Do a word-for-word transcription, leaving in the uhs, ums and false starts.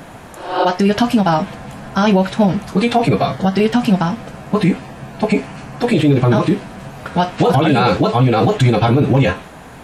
What do you talking about? I walked home. What are you talking about? What do you talking about? What do you? talking? talking 중인데 방금 what do you? What? What are you now? What are you now? What do you now? 발음은 what이야.